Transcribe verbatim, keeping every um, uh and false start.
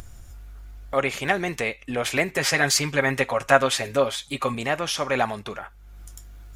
Originalmente, los lentes eran simplemente cortados en dos y combinados sobre la montura.